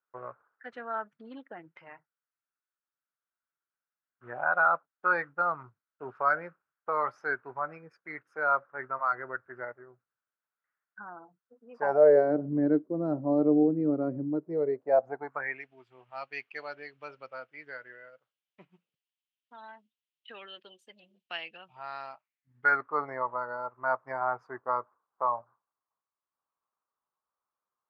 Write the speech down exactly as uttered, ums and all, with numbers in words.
का जवाब नीलकंठ है। यार आप तो एकदम तूफानी तौर से तूफानी की स्पीड से आप एकदम आगे बढ़ती जा रही हो। हाँ, ये बात चलो यार मेरे को ना और वो नहीं हो रहा, हिम्मत नहीं हो रही कि आपसे कोई पहेली पूछो। आप एक के बाद एक बस बताती ही जा रही हो यार। हाँ, छोड़ दो, तुमसे नहीं हो पाएगा। हाँ, बिल्कुल नहीं हो पाएगा यार, मैं अपनी हार स्वीकारता हूँ।